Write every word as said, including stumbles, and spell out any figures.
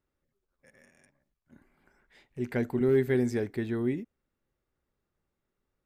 El cálculo diferencial que yo vi,